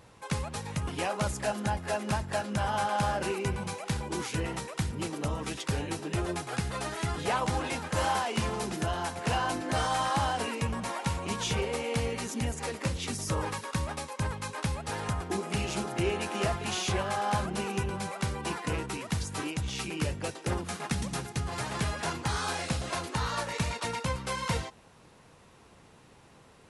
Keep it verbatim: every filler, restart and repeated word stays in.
Я вас, Канака, на Канары уже немножечко люблю. Я улетаю на Канары, и через несколько часов увижу берег я песчаный, и к этой встрече я готов.